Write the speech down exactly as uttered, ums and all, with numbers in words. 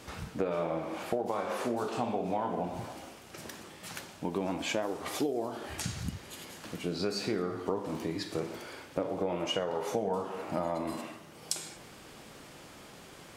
The four by four tumble marble will go on the shower floor, which is this here, broken piece, but that will go on the shower floor. Um,